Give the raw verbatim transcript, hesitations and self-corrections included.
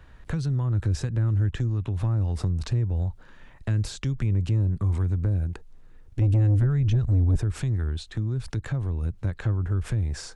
Cousin Monica set down her two little vials on the table, and stooping again over the bed, began very gently with her fingers to lift the coverlet that covered her face.